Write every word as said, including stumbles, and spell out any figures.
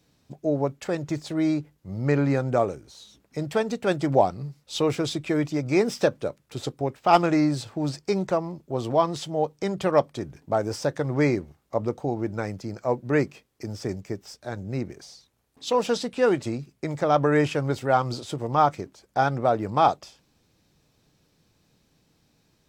over twenty-three million dollars. In twenty twenty-one, Social Security again stepped up to support families whose income was once more interrupted by the second wave of the COVID nineteen outbreak in Saint Kitts and Nevis. Social Security, in collaboration with Rams Supermarket and Value Mart,